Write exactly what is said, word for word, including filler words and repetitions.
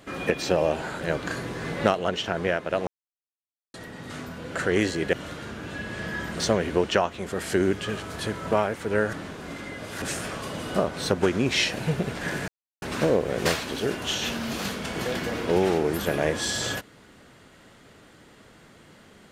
It's uh, you know, not lunchtime yet, but crazy day. So many people jockeying for food to, to buy for their oh Subway niche. Oh, nice desserts. Oh, these are nice.